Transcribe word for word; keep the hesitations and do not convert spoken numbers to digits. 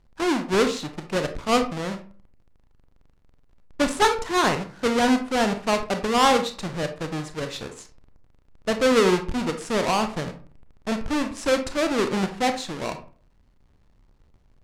I wish you could get a partner." For some time her young friend felt obliged to her for these wishes, but they were repeated so often, and proved so totally ineffectual.